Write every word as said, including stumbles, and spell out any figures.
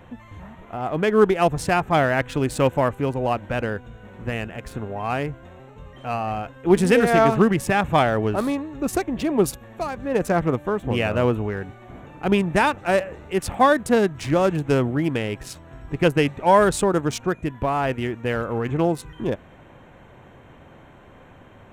Uh, Omega Ruby Alpha Sapphire actually so far feels a lot better than X and Y, uh, which is yeah. interesting because Ruby Sapphire was... I mean, the second gym was five minutes after the first one. Yeah, though. That was weird. I mean, that uh, it's hard to judge the remakes because they are sort of restricted by the, their originals. Yeah.